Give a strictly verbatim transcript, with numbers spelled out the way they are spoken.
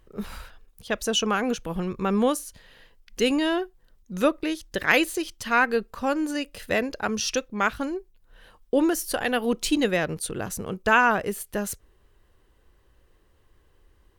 ich habe es ja schon mal angesprochen, man muss Dinge wirklich dreißig Tage konsequent am Stück machen, um es zu einer Routine werden zu lassen. Und da ist das